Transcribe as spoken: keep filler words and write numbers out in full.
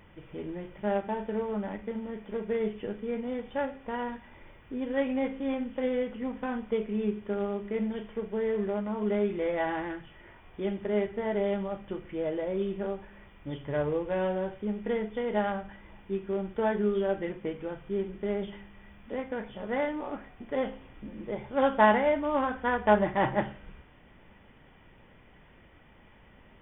Que nuestra patrona, que en nuestro pecho tiene exaltar y reine siempre triunfante Cristo, que en nuestro pueblo noble y leal siempre seremos tus fieles hijos, nuestra abogada siempre será, y con tu ayuda perpetua siempre recocharemos, de, derrotaremos a Satanás.